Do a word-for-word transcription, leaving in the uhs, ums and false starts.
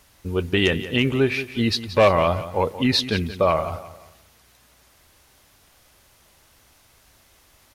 would be an English East Borough or Eastern Borough.